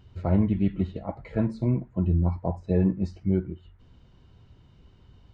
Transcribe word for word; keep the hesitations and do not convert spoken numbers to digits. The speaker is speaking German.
Feingewebliche Abgrenzung von den Nachbarzellen ist möglich.